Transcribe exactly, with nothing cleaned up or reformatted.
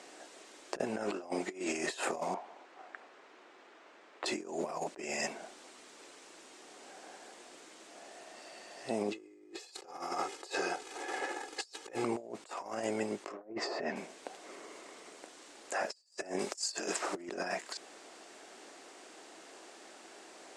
they're no longer useful to your well-being, and you start to spend more time embracing that sense of relax.